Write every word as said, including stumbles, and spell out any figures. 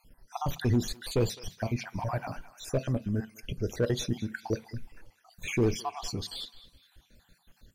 After his successful Asia Minor, Salmon moved to the Thracian valley of Chersonesus.